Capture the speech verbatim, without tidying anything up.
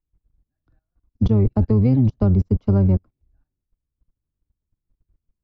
джой а ты уверен что алиса человек